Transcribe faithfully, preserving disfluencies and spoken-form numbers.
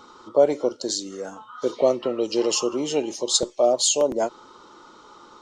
con pari cortesia, per quanto un leggero sorriso gli fosse apparso agli angoli.